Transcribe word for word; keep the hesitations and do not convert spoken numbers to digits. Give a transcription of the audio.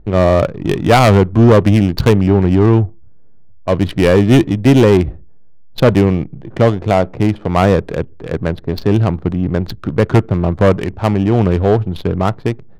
Og jeg, jeg har hørt bud op i hele tre millioner euro. Og hvis vi er i det, i det lag, så er det jo en klokkeklar case for mig, at, at, at man skal sælge ham, fordi man, hvad købte man for et, et par millioner i Horsens uh, max, ikke?